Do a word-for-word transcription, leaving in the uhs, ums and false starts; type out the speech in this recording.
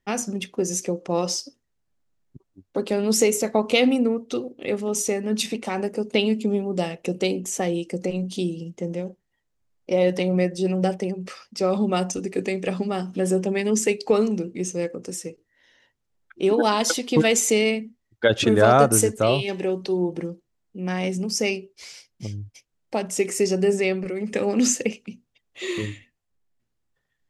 máximo de coisas que eu posso, porque eu não sei se a qualquer minuto eu vou ser notificada que eu tenho que me mudar, que eu tenho que sair, que eu tenho que ir, entendeu? E aí eu tenho medo de não dar tempo de eu arrumar tudo que eu tenho pra arrumar, mas eu também não sei quando isso vai acontecer. Eu acho que vai ser por volta de Gatilhadas e tal. setembro, outubro, mas não sei. Hum, Pode ser que seja dezembro, então eu não sei. sim.